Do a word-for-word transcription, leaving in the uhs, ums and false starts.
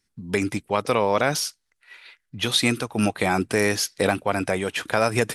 veinticuatro horas, yo siento como que antes eran cuarenta y ocho. Cada día